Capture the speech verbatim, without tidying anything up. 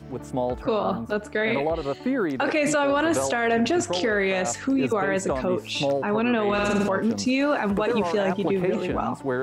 with small terms. Cool, that's great. And a lot of the theory. Okay, so I want to start. I'm just curious who you are as a coach. I want to know what's important to you and what you feel like you do really well.